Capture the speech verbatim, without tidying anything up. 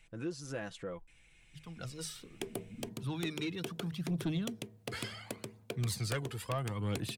And this is Astro. Das ist so, wie Medien zukünftig funktionieren? Das ist eine sehr gute Frage, aber ich